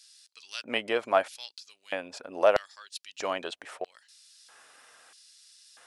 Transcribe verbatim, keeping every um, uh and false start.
But let me give my fault to the winds, and let our hearts be joined as before.